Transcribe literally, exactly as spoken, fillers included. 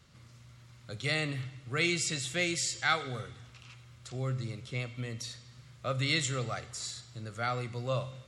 again raised his face outward toward the encampment of the Israelites in the valley below,